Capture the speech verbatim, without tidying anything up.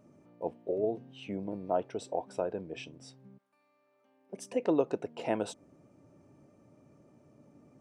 of all human nitrous oxide emissions. Let's take a look at the chemistry.